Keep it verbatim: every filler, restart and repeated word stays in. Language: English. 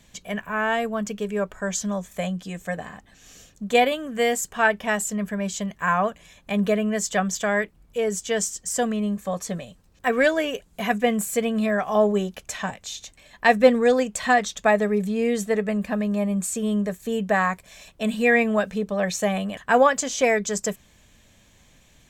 And I want to give you a personal thank you for that. Getting this podcast and information out and getting this jumpstart is just so meaningful to me. I really have been sitting here all week touched. I've been really touched by the reviews that have been coming in and seeing the feedback and hearing what people are saying. I want to share just a